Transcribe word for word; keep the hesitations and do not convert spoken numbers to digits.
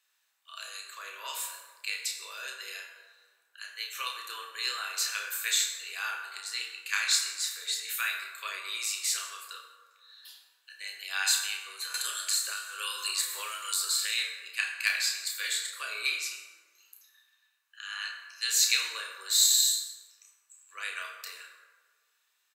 I quite often get to go out there, and they probably don't realise how efficient they are, because they can catch these fish. They find it quite easy, some of them. And then they ask me, goes, I don't understand what all these foreigners are saying. They can't catch these fish. It's quite easy. And their skill level is right up there.